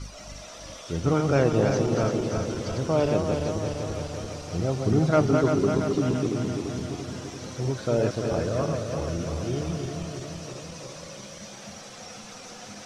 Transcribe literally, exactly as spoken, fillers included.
왜 그럴까에 대한 생각을 해봐야 된다. 그냥 보는 사람들도 그렇지. 한국 사회에서 과연